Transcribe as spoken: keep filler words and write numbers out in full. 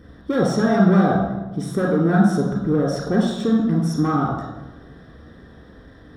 Yes, I am well, he said in answer to Claire's question and smiled.